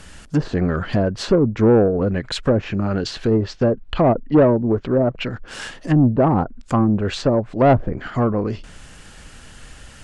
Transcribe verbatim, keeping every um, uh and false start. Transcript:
The singer had so droll an expression on his face that Tot yelled with rapture, and Dot found herself laughing heartily.